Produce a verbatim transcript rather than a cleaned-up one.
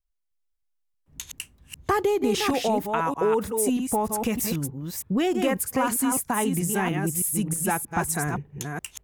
Tade dey show off our old teapot kettles wey get classy style design with zigzag pattern.